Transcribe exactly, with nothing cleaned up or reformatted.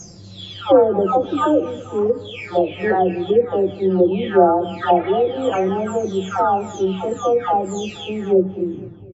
For the typical issue that they are related to the liver that rarely or never discussed in sexual studies previously.